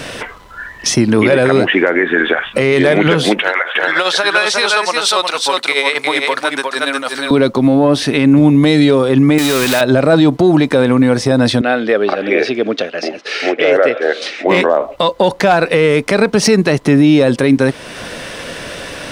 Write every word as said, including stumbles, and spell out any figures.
Sin lugar a dudas. música que es el jazz. Eh, la, muchas, los, muchas gracias. Los agradecidos somos nosotros porque, porque es muy importante, muy importante tener una figura como vos en un medio, el medio de la, la radio pública de la Universidad Nacional de Avellaneda. Así, Así que muchas gracias. Muchas este, gracias. Muy honrado. Eh, Oscar, eh, ¿qué representa este día, el treinta de